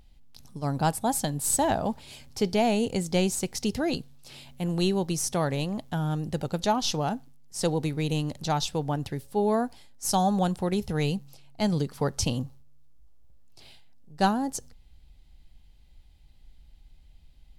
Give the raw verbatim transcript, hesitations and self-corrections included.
learn God's lessons. So today is day sixty-three, and we will be starting um, the book of Joshua. So we'll be reading Joshua one through four, Psalm one forty-three, and Luke fourteen. God's